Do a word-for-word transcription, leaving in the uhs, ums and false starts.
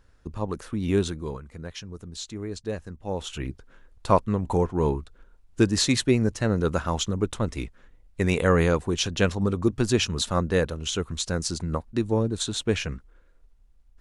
The public three years ago in connection with a mysterious death in Paul Street, Tottenham Court Road, the deceased being the tenant of the house number twenty, in the area of which a gentleman of good position was found dead under circumstances not devoid of suspicion.